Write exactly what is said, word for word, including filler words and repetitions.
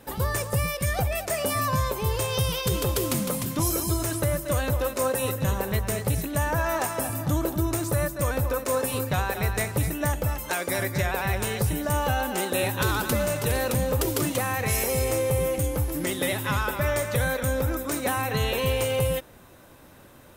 दूर दूर से तोय तो गोरी काले देखिसला, दूर दूर से तोय तो गोरी काले देखिसला। अगर चाहिसला मिले आबे जरूर बुया रे, मिले आबे जरूर बुया रे।